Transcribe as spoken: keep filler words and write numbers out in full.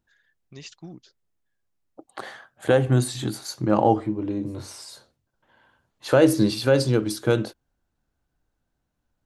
nicht gut. Vielleicht müsste ich es mir auch überlegen. Das, ich weiß nicht, ich weiß nicht, ob ich es könnte.